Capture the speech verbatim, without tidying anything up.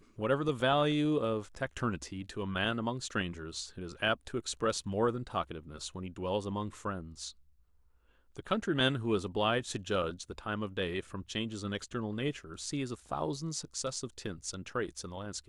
Whatever the value of taciturnity to a man among strangers, it is apt to express more than talkativeness when he dwells among friends. The countryman who is obliged to judge the time of day from changes in external nature sees a thousand successive tints and traits in the landscape.